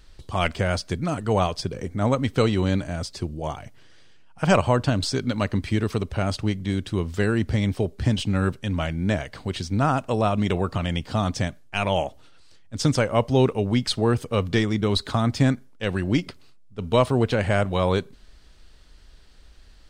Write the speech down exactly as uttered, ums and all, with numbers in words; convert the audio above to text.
podcast did not go out today. Now, let me fill you in as to why. I've had a hard time sitting at my computer for the past week due to a very painful pinched nerve in my neck, which has not allowed me to work on any content at all. And since I upload a week's worth of Daily Dose content every week, the buffer which I had, well, it